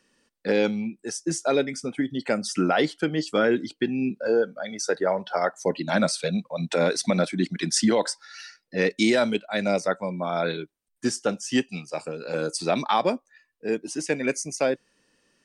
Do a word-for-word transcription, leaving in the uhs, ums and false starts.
Ähm, es ist allerdings natürlich nicht ganz leicht für mich, weil ich bin äh, eigentlich seit Jahr und Tag forty-niners-Fan und da äh, ist man natürlich mit den Seahawks äh, eher mit einer, sagen wir mal, distanzierten Sache äh, zusammen. Aber äh, es ist ja in der letzten Zeit